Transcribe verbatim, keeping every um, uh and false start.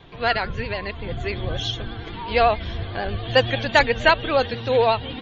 vairāk dzīvē nepiedzīvošu. Jo tad, kad tu tagad saproti to